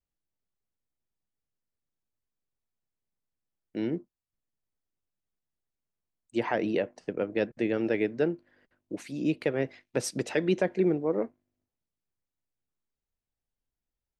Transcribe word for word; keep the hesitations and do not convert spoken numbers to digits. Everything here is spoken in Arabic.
امم. دي حقيقة بتبقى بجد جامدة جدا. وفي ايه كمان؟ بس بتحبي تاكلي من بره؟